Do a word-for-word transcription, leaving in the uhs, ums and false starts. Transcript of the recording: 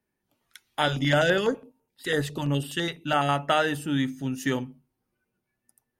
Al día de hoy, se desconoce la data de su defunción.